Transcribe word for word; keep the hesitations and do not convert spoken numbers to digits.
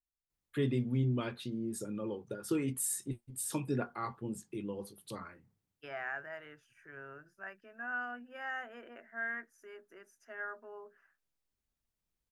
pray they win matches and all of that. So it's it's something that happens a lot of time. Yeah, that is true. It's like, you know, yeah, it, it hurts. It's it's terrible.